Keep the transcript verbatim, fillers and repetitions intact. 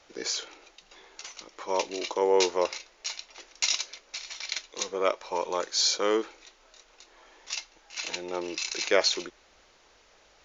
this part will go over over that part like so, and um, the gas will be